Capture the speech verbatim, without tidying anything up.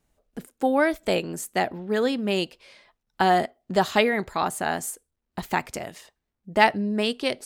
four things that really make uh, the hiring process effective, that make it